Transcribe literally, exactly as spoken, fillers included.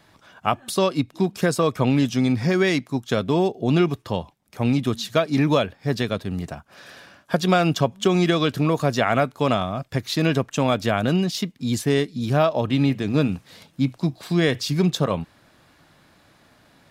앞서 입국해서 격리 중인 해외 입국자도 오늘부터 격리 조치가 일괄 해제가 됩니다. 하지만 접종 이력을 등록하지 않았거나 백신을 접종하지 않은 십이 세 이하 어린이 등은 입국 후에 지금처럼